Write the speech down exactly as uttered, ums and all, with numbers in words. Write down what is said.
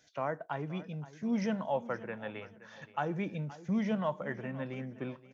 start I V infusion of adrenaline. I V infusion of adrenaline will